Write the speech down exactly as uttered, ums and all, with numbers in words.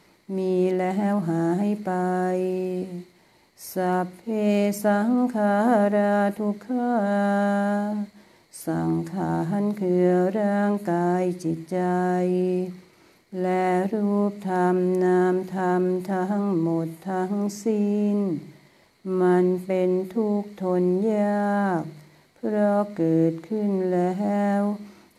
มีแล้วหายไปสัพเพสังขาราทุกขาสังขารคือร่างกายจิตใจและรูปธรรมนามธรรมทั้งหมดทั้งสิ้นมันเป็นทุกข์ทนยากเพราะเกิดขึ้นแล้ว